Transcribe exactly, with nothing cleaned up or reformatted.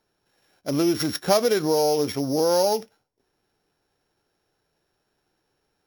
and lose its coveted role as the world